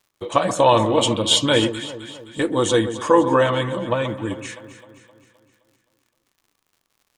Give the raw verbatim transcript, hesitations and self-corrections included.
The Python wasn't a snake, it was a programming language.